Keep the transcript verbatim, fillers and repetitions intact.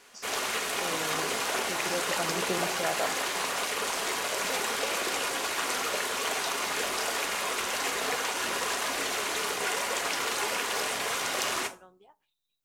eh, que creo que también tiene ese dato.